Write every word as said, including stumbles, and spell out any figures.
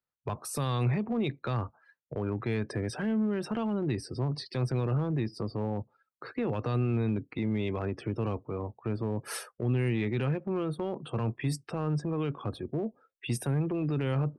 막상 해 보니까 어 요게 되게 삶을 살아가는 데 있어서 직장 생활을 하는 데 있어서 크게 와닿는 느낌이 많이 들더라고요. 그래서 오늘 얘기를 해 보면서 저랑 비슷한 생각을 가지고 비슷한 행동들을 하